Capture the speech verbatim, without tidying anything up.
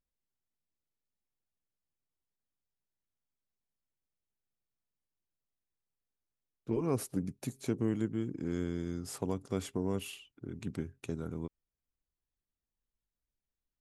Doğru, aslında gittikçe böyle bir e, salaklaşma var e, gibi genel olarak.